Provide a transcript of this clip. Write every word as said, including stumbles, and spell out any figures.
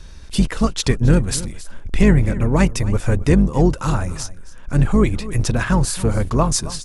He clutched it nervously, peering at the writing with her dim old eyes, and hurried into the house for her glasses.